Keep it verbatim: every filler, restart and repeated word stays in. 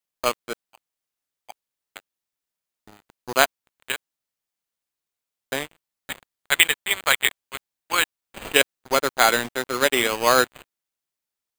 of the that thing. I mean, it seems like it would get weather patterns. There's already a large